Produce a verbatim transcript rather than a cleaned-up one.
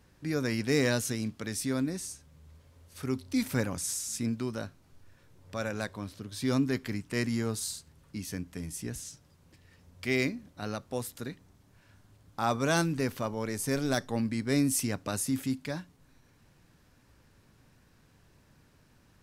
de ideas e impresiones fructíferos, sin duda, para la construcción de criterios y sentencias que, a la postre, habrán de favorecer la convivencia pacífica